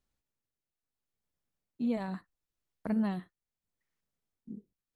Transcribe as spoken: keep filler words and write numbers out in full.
Iya, pernah.